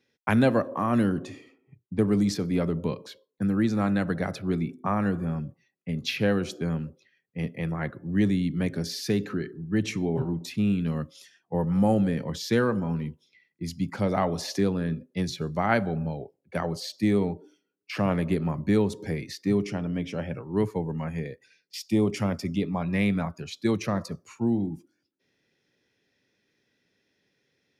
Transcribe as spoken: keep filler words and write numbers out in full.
I never honored the release of the other books. And the reason I never got to really honor them and cherish them and, and like really make a sacred ritual or routine or or moment or ceremony is because I was still in, in survival mode. I was still trying to get my bills paid, still trying to make sure I had a roof over my head, still trying to get my name out there, still trying to prove